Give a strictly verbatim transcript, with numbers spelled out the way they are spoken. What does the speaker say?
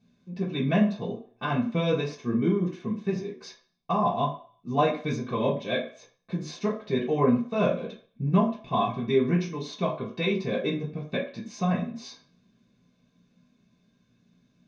Distinctively mental and furthest removed from physics are, like physical objects, constructed or inferred, not part of the original stock of data in the perfected science.